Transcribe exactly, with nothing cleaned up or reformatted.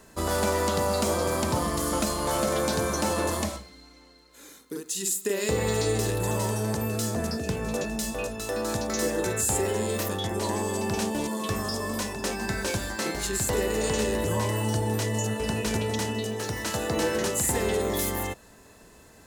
But you stay at home, where it's safe and warm. But you stay at home, where it's safe.